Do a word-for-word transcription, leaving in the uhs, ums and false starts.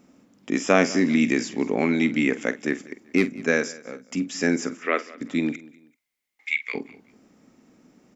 Decisive leaders would only be effective if there's a deep sense of trust between people.